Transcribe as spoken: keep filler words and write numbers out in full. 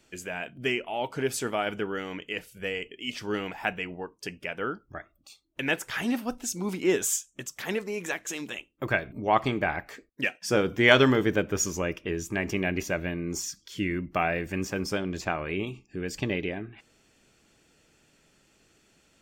is that they all could have survived the room if they, each room had they worked together. Right. And that's kind of what this movie is. It's kind of the exact same thing. Okay, walking back. Yeah. So the other movie that this is like is nineteen ninety-seven's Cube by Vincenzo Natali, who is Canadian.